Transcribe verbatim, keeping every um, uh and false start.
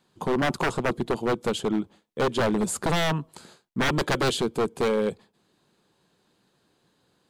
כמעט כל חברת פיתוח עובדת של אג'ייל וסקראם, מאוד מקדשת את